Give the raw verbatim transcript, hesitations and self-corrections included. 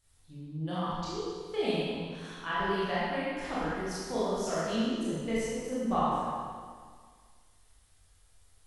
You naughty thing! I believe that great cupboard is full of sardines and biscuits and balsam."